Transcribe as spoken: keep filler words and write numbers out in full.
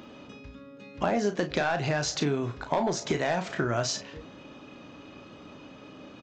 Why is it that God has to almost get after us